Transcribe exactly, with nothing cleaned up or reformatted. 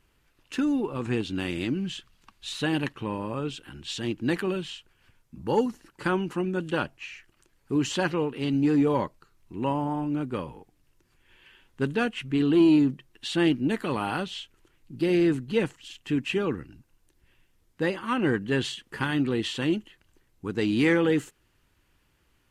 Two of his names, Santa Claus and Saint Nicholas, both come from the Dutch, who settled in New York long ago. The Dutch believed Saint Nicholas gave gifts to children. They honored this kindly saint with a yearly